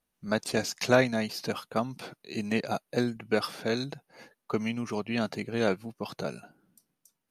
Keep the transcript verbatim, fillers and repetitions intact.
Matthias Kleinheisterkamp est né à Elberfeld, commune aujourd'hui intégrée à Wuppertal.